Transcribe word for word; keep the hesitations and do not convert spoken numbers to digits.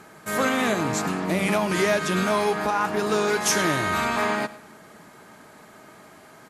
Friends ain't on the edge of no popular trend.